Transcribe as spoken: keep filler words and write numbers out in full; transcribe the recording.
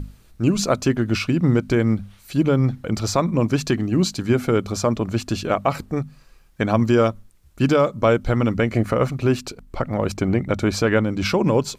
Newsartikel geschrieben mit den vielen interessanten und wichtigen News, die wir für interessant und wichtig erachten. Den haben wir wieder bei Permanent Banking veröffentlicht. Packen wir euch den Link natürlich sehr gerne in die Shownotes.